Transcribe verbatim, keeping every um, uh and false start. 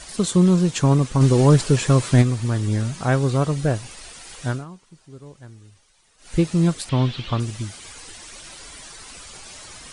So soon as it shone upon the oyster-shell frame of my mirror, I was out of bed, and out with little Emily, picking up stones upon the beach.